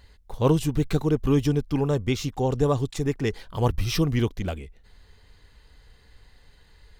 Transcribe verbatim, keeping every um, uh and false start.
খরচ উপেক্ষা করে প্রয়োজনের তুলনায় বেশি কর দেওয়া হচ্ছে দেখলে আমার ভীষণ বিরক্তি লাগে।